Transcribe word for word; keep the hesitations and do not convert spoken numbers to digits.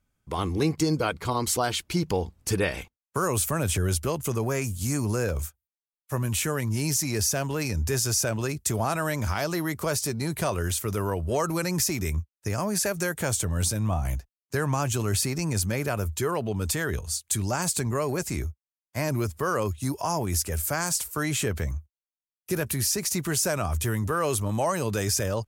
on linkedin.com slash people today. Burrow's furniture is built for the way you live. From ensuring easy assembly and disassembly to honoring highly requested new colors for their award-winning seating, they always have their customers in mind. Their modular seating is made out of durable materials to last and grow with you. And with Burrow, you always get fast, free shipping. Get up to sixty percent off during Burrow's Memorial Day sale